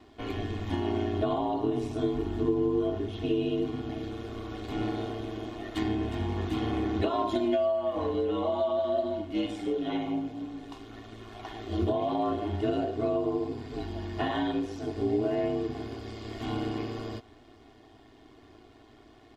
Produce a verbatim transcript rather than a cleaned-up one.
Always thankful of the king. Don't you know that all Dixieland was born in dirt road and simple way?